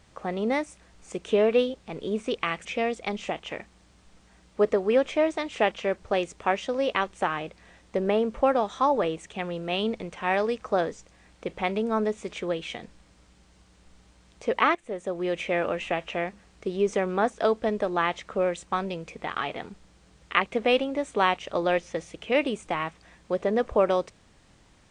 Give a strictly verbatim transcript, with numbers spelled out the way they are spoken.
cleanliness, security, and easy access chairs and stretcher. With the wheelchairs and stretcher placed partially outside, the main portal hallways can remain entirely closed, depending on the situation. To access a wheelchair or stretcher, the user must open the latch corresponding to the item. Activating this latch alerts the security staff within the portal.